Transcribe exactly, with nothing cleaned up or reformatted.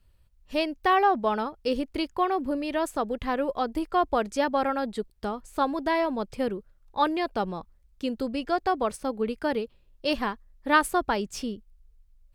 ହେନ୍ତାଳ ବଣ ଏହି ତ୍ରିକୋଣଭୂମିର ସବୁଠାରୁ ଅଧିକ ପର୍ଯ୍ୟାବରଣଯୁକ୍ତ ସମୁଦାୟ ମଧ୍ୟରୁ ଅନ୍ୟତମ, କିନ୍ତୁ ବିଗତ ବର୍ଷଗୁଡ଼ିକରେ ଏହା ହ୍ରାସ ପାଇଛି ।